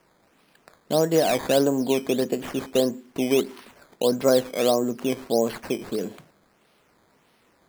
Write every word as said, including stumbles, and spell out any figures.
Nowadays, I seldom go to the taxi stand to wait or drive around looking for street hail.